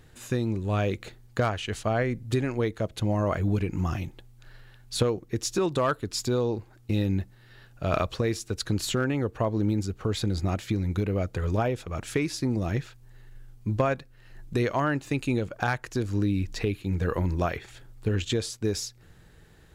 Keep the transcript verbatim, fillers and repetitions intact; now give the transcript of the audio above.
thing like, gosh, if I didn't wake up tomorrow, I wouldn't mind. So it's still dark. It's still in uh, a place that's concerning, or probably means the person is not feeling good about their life, about facing life, but they aren't thinking of actively taking their own life. There's just this